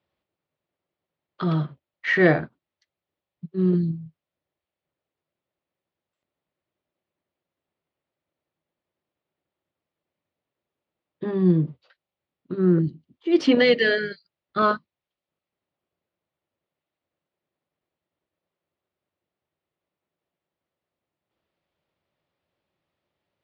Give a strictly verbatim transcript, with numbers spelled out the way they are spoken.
啊，是。嗯。嗯，嗯，具体类的啊。